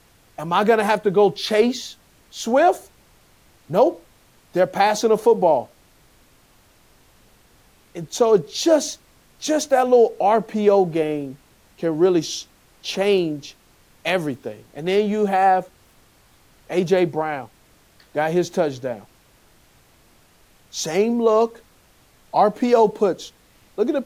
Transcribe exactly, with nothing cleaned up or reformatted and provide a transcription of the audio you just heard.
Am I going to have to go chase Swift? Nope. They're passing a football. And so just, just that little R P O game can really change everything. And then you have A J. Brown, got his touchdown. Same look. R P O puts, look at the